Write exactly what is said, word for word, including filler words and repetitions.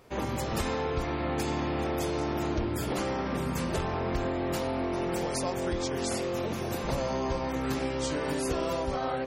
Voice all creatures. All creatures of our